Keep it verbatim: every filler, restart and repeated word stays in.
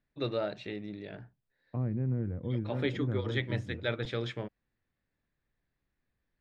da da şey değil ya. Aynen öyle. O yüzden Kafayı çok yoracak gerçekten çok güzel. mesleklerde çalışmam.